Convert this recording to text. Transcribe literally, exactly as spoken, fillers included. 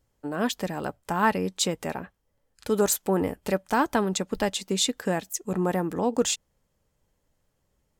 naștere, alăptare, et cetera. Tudor spune, treptat am început a citi și cărți, urmăream bloguri și